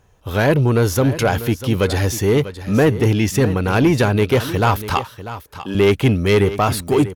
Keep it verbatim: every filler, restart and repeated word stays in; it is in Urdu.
غیر منظم ٹریفک کی وجہ سے میں دہلی سے منالی جانے کے خلاف تھا، لیکن میرے پاس کوئی